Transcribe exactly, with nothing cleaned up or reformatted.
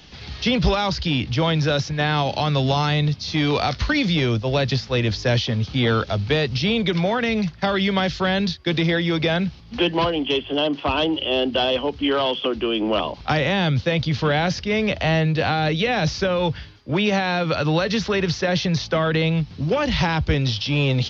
Gene Pawlowski joins us now on the line to uh, preview the legislative session here a bit. Gene, good morning. How are you, my friend? Good to hear you again. Good morning, Jason. I'm fine, and I hope you're also doing well. I am. Thank you for asking. And, uh, yeah, so we have the legislative session starting. What happens, Gene,